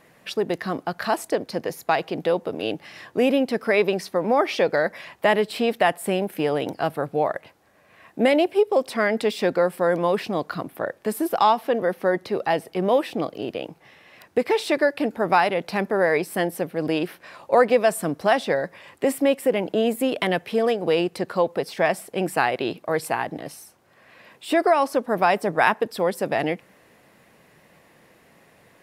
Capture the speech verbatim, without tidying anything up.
actually become accustomed to the spike in dopamine, leading to cravings for more sugar that achieve that same feeling of reward. Many people turn to sugar for emotional comfort. This is often referred to as emotional eating. Because sugar can provide a temporary sense of relief or give us some pleasure, this makes it an easy and appealing way to cope with stress, anxiety, or sadness. Sugar also provides a rapid source of energy